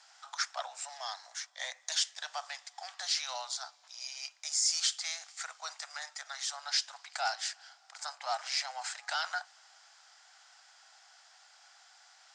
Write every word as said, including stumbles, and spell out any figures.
para os humanos é extremamente contagiosa e existe frequentemente nas zonas tropicais, portanto a região africana